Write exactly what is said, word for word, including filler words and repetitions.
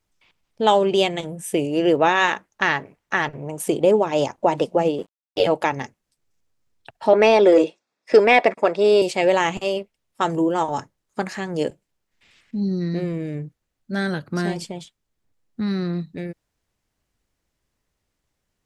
เราเรียนหนังสือหรือว่าอ่านอ่านหนังสือได้ไวอ่ะกว่าเด็กวัยเดียวกันอ่ะเพราะแม่เลย คือแม่เป็นคนที่ใช้เวลาให้ความรู้เราอ่ะค่อนข้างเยอะ อืมอืมน่ารักมาใช่กใช่ใช่อืมอืม